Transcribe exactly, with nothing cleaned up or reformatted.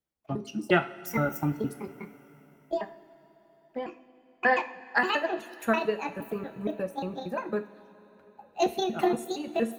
Yeah, so that sounds good. Yeah. Yeah. Uh, I haven't tried the, the thing with the same pizza, but if you can see this